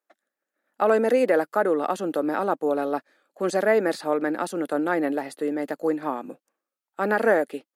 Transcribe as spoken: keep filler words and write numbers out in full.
Aloimme riidellä kadulla asuntomme alapuolella, kun se Reimersholmen asunnoton nainen lähestyi meitä kuin haamu. Anna rööki,